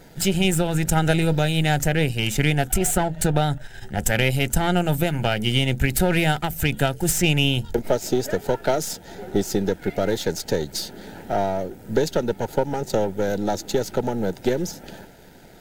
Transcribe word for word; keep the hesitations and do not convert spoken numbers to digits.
Mechi hizo zitaandaliwa baina ya tarehe ishirini na tisa Oktoba na tarehe tano Novemba jijini Pretoria, Afrika Kusini. Emphasis, the focus is in the preparation stage. Uh, based on the performance of uh, last year's Commonwealth Games,